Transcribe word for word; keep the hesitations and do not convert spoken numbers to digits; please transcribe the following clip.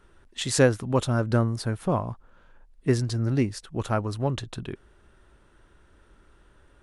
She says that what I have done so far isn't in the least what I was wanted to do.